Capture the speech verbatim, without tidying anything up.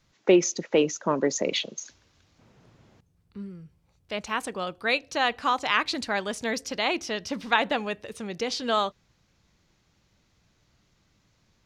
face-to-face conversations. Mm. Fantastic. Well, great uh, call to action to our listeners today to, to provide them with some additional